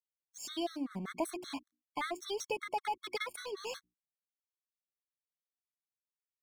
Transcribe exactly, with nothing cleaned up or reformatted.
支援は任せて、安心して戦ってくださいね。